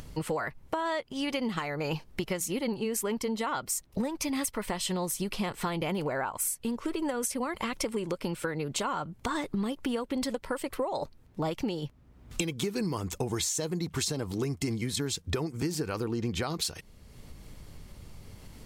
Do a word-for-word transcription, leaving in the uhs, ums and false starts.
for. But you didn't hire me because you didn't use LinkedIn Jobs. LinkedIn has professionals you can't find anywhere else, including those who aren't actively looking for a new job, but might be open to the perfect role, like me. In a given month, over seventy percent of LinkedIn users don't visit other leading job sites.